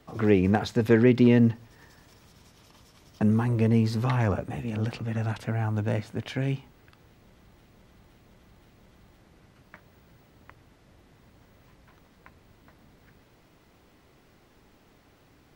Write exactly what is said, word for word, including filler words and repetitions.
green. That's the Viridian and Manganese Violet. Maybe a little bit of that around the base of the tree.